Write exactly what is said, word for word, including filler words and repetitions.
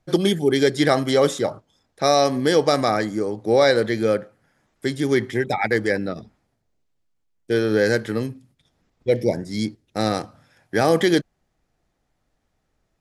东里浦这个机场比较小，它没有办法有国外的这个飞机会直达这边的。对对对，它只能要转机啊。然后这个